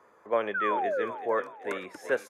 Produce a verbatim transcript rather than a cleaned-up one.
we're going to do is import the system.